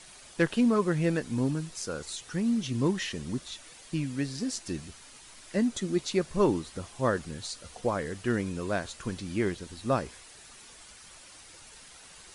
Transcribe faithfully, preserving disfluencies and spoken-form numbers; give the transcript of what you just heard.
There came over him at moments a strange emotion which he resisted, and to which he opposed the hardness acquired during the last twenty years of his life.